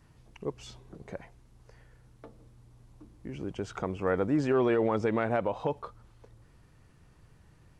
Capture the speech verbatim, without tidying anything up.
Oops, okay. Usually it just comes right out. These earlier ones, they might have a hook.